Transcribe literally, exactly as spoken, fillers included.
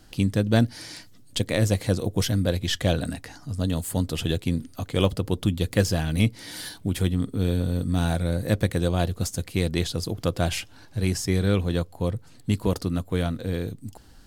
kintetben, csak ezekhez okos emberek is kellenek. Az nagyon fontos, hogy aki, aki a laptopot tudja kezelni, úgyhogy ö, már epekedve várjuk azt a kérdést az oktatás részéről, hogy akkor mikor tudnak olyan ö,